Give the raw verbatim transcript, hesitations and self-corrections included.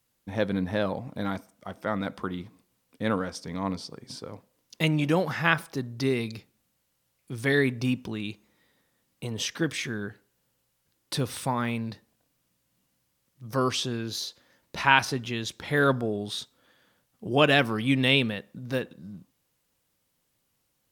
heaven and hell. And I I found that pretty interesting, honestly. So, and you don't have to dig very deeply in Scripture to find verses, passages, parables, whatever, you name it, that